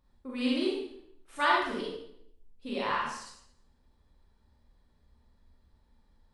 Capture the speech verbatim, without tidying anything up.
Really? Frankly? He asked.